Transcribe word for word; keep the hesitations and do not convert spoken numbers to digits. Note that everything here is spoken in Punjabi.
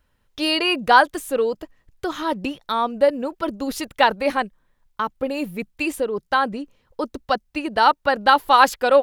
ਕਿਹੜੇ ਗਲਤ ਸਰੋਤ ਤੁਹਾਡੀ ਆਮਦਨ ਨੂੰ ਪ੍ਰਦੂਸ਼ਿਤ ਕਰਦੇ ਹਨ? ਆਪਣੇ ਵਿੱਤੀ ਸਰੋਤਾਂ ਦੀ ਉਤਪਤੀ ਦਾ ਪਰਦਾਫਾਸ਼ ਕਰੋ।